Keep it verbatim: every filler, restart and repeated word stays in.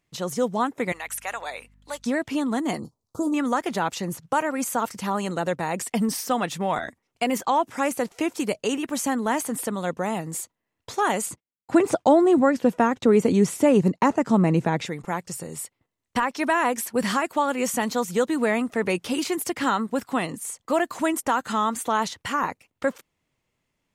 you'll want for your next getaway, like European linen, premium luggage options, buttery soft Italian leather bags, and so much more. And is all priced at fifty to eighty percent less than similar brands. Plus, Quince only works with factories that use safe and ethical manufacturing practices. Pack your bags with high-quality essentials you'll be wearing for vacations to come with Quince. Go to quince dot com slash pack for